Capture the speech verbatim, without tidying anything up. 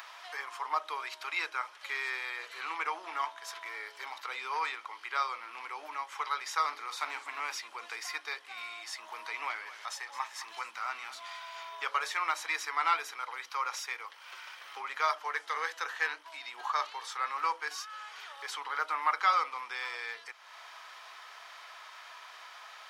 En formato de historieta, que el número uno, que es el que hemos traído hoy, el compilado en el número uno, fue realizado entre los años mil novecientos cincuenta y siete y cincuenta y nueve, hace más de cincuenta años, y apareció en una serie semanales en la revista Hora Cero, publicadas por Héctor Westergel y dibujadas por Solano López. Es un relato enmarcado en donde